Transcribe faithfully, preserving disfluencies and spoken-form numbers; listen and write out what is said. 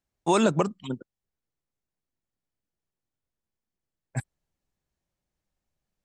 بقول لك برضه من-